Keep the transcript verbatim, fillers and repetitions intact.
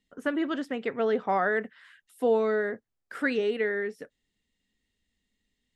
Some people just make it really hard for creators